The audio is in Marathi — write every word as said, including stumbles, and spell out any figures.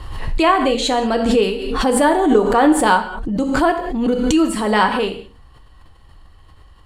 त्या देशांमध्ये हजारो लोकांचा दुःखद मृत्यू झाला आहे.